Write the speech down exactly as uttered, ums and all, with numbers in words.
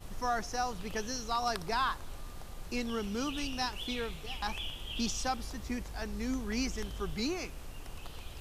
for ourselves because this is all I've got. In removing that fear of death, he substitutes a new reason for being.